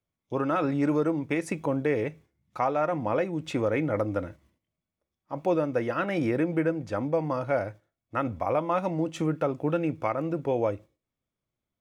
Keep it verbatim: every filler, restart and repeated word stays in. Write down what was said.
ஒரு நாள் இருவரும் பேசிக்கொண்டே காலார மலை உச்சி வரை நடந்தன. அப்போது அந்த யானை எறும்பிடம் ஜம்பமாக, நான் பலமாக மூச்சு விட்டால் கூட நீ பறந்து போவாய்.